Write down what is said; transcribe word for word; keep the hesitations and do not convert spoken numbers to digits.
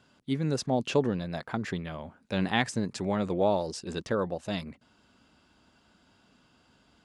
Even the small children in that country know that an accident to one of the walls is a terrible thing.